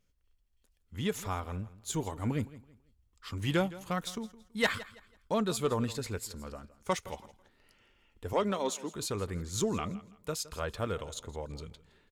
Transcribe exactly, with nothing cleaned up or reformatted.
Wir fahren zu Rock am Ring. Schon wieder, fragst du? Ja, und es wird auch nicht das letzte Mal sein. Versprochen. Der folgende Ausflug ist allerdings so lang, dass drei Teile daraus geworden sind.